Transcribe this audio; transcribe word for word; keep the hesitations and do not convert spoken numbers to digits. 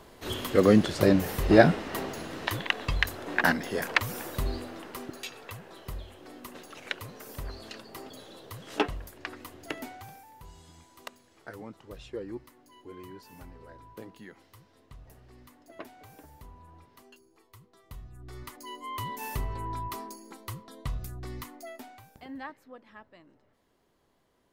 You're going to sign here and here. I want to assure you, we'll use money well. Thank you. And that's what happened.